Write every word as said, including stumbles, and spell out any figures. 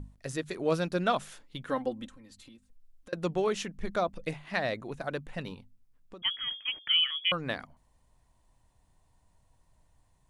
As if it wasn't enough, he grumbled between his teeth, that the boy should pick up a hag without a penny. But for now.